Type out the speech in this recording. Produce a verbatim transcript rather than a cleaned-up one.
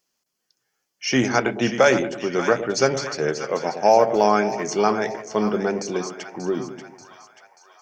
She had a debate with a representative of a hardline Islamic fundamentalist group.